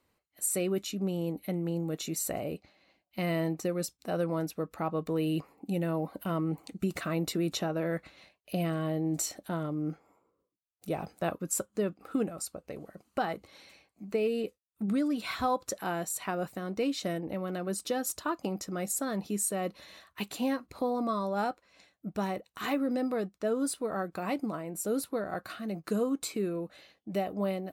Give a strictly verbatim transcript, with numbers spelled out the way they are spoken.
say what you mean and mean what you say. And there was, the other ones were probably, you know, um, be kind to each other. And, um, yeah, that was the, who knows what they were, but they really helped us have a foundation. And when I was just talking to my son, he said, I can't pull them all up, but I remember those were our guidelines. Those were our kind of go-to, that when